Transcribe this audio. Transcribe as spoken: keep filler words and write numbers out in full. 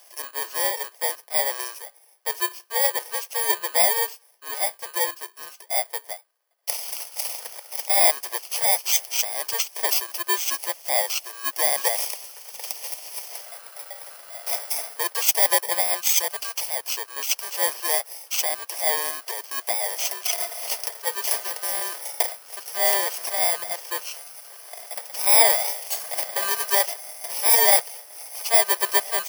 in Brazil and French Polynesia. But to explore the history of the virus, you have to go to East Africa. And the top scientists pushing to the Zika forest in Uganda. They discovered around seventy types of mosquito here, some carrying deadly viruses. So this is a very precarious time of this horror. They need to get higher up, try to get the difference